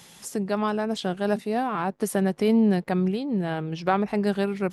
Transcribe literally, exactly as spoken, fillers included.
بس الجامعة اللي أنا شغالة فيها قعدت سنتين كاملين، مش بعمل حاجة غير